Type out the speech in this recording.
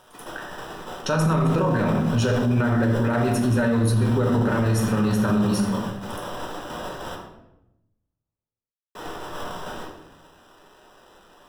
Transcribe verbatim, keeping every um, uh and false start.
Czas nam w drogę, rzekł nagle kulawiec i zajął zwykłe po prawej stronie stanowisko.